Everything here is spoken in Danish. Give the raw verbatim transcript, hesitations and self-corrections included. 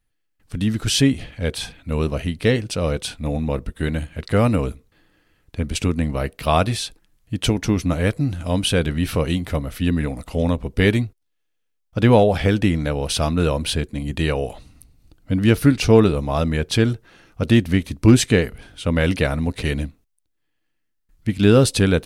fordi vi kunne se, at noget var helt galt, og at nogen måtte begynde at gøre noget. Den beslutning var ikke gratis. I to tusind og atten omsatte vi for en komma fire millioner kroner på betting, og det var over halvdelen af vores samlede omsætning i det år. Men vi har fyldt hullet og meget mere til, og det er et vigtigt budskab, som alle gerne må kende. Vi glæder os til, at